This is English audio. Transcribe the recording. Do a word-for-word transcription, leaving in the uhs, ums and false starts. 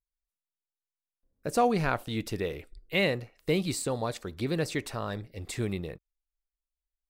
That's all we have for you today, and thank you so much for giving us your time and tuning in.